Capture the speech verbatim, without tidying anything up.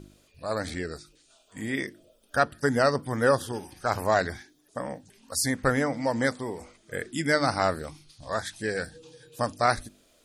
Laranjeiras, e capitaneado por Nelson Carvalho. Então, assim, para mim é um momento é, inenarrável. Eu acho que é fantástico.